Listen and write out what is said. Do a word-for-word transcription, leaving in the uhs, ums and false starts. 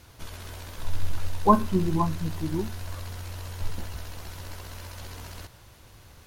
What do you want me to do?